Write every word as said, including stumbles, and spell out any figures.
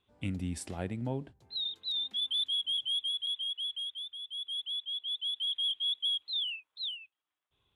in the sliding mode.